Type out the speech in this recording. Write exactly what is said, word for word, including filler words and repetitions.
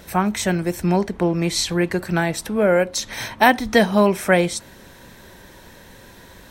function with multiple misrecognized words added the whole phrase